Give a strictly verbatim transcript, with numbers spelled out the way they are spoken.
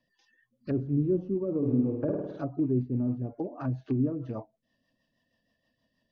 Els millors jugadors europeus acudeixen al Japó a estudiar el joc.